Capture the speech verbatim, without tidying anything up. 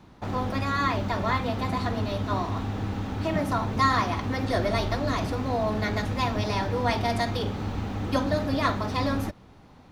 พอก็ได้แต่ว่าเนี้ยแกจะทำยังไงต่อให้มันซ้อมได้อะมันเหลือเวลาอีกตั้งหลายชั่วโมงนัดนักแสดงไว้แล้วด้วยแกจะติดยกเลิกทุกอย่างเพราะแค่เรื่อง